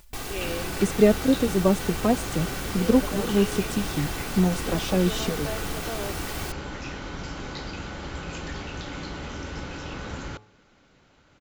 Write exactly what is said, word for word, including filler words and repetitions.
Из приоткрытой зубастой пасти вдруг вырвался тихий, но устрашающий рык.